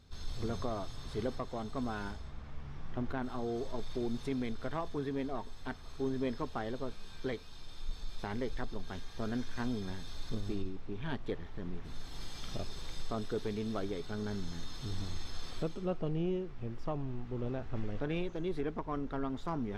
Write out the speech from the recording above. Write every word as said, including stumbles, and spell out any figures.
แล้วก็ศิลปากรก็มาทำการเอาเอาปูนซีเมนต์กระเทาะปูนซีเมนต์ออกอัดปูนซีเมนต์เข้าไปแล้วก็เหล็กสารเหล็กทับลงไปตอนนั้นครั้งหนึ่งนะปีปีห้าเจ็ดจะมีครับตอนเกิดเป็นดินไหวใหญ่ครั้งนั้นนะแล้วแล้วตอนนี้เห็นซ่อมบูรณะทำอะไรตอนนี้ตอนนี้ศิลปากรกำลังซ่อมอยู่